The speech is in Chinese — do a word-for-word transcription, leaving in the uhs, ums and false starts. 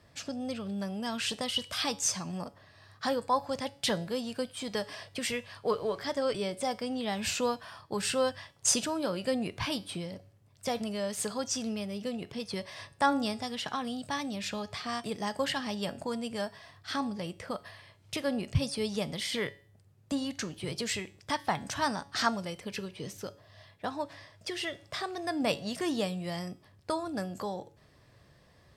出的那种能量实在是太强了。还有包括他整个一个剧的，就是我我开头也在跟依然说，我说其中有一个女配角，在那个死后记里面的一个女配角，当年大概是二零一八年的时候，她也来过上海演过那个哈姆雷特，这个女配角演的是第一主角，就是她反串了哈姆雷特这个角色，然后就是他们的每一个演员都能够